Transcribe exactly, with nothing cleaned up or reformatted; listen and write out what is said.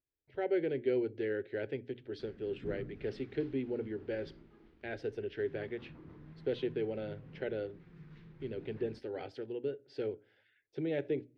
Probably going to go with Derek here. I think fifty percent feels right because he could be one of your best assets in a trade package, especially if they want to try to, you know, condense the roster a little bit. So to me, I think